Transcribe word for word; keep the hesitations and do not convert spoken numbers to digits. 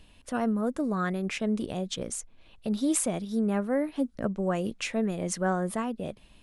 So I mowed the lawn and trimmed the edges, and he said he never had a boy trim it as well as I did.